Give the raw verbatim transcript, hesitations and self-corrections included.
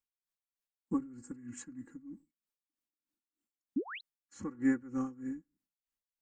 ഓരോരുത്തരെയും ക്ഷണിക്കുന്നു. സ്വർഗീയ പിതാവേ,